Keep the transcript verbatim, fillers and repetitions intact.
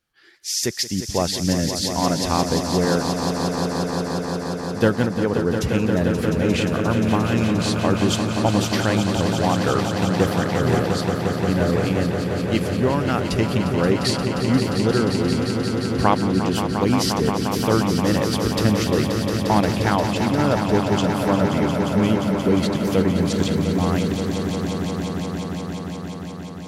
sixty plus minutes on a topic where they're going to be able to retain that information. Our minds are just almost trained to wander in different areas, you know, and if you're not taking breaks, you've literally probably just wasted thirty minutes potentially on a couch. Even though that book was in front of you, maybe you wasted thirty minutes because your mind